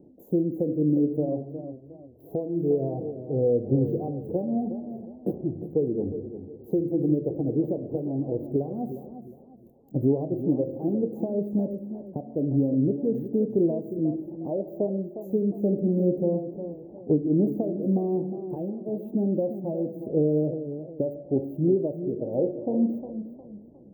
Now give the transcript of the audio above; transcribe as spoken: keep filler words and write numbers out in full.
zehn Zentimeter von der äh, Duschabtrennung, Entschuldigung, zehn Zentimeter von der Duschabtrennung aus Glas. So habe ich mir das eingezeichnet, habe dann hier einen Mittelsteg gelassen, auch von zehn Zentimeter. Und ihr müsst halt immer einrechnen, dass halt äh, das Profil, was hier drauf kommt,